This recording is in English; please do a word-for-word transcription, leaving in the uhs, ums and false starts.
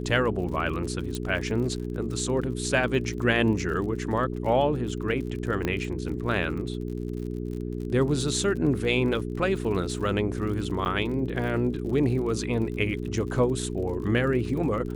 terrible violence of his passions, and the sort of savage grandeur which marked all his great determinations and plans, there was a certain vein of playfulness running through his mind, and when he was in a jocose or merry humor,